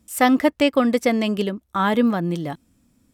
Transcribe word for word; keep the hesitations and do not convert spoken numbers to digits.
സംഘത്തെ കൊണ്ടുചെന്നെങ്കിലും ആരും വന്നില്ല